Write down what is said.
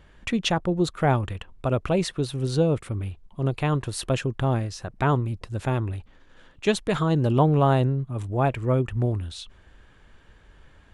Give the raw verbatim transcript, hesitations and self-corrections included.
Tree Chapel was crowded, but a place was reserved for me on account of special ties that bound me to the family, just behind the long line of white-robed mourners.